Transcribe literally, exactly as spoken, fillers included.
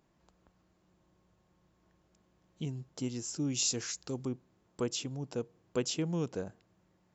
интересуешься чтобы почему то почему то